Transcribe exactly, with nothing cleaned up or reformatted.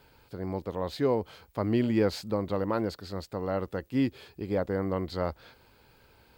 Tenim molta relació, famílies doncs, alemanyes que s'han establert aquí i que ja tenen doncs,